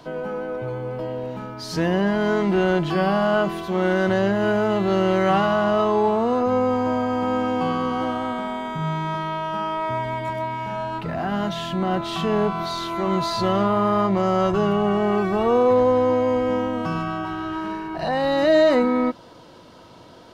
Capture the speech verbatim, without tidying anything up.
Send a draft whenever I want. Cash my chips from some other vault.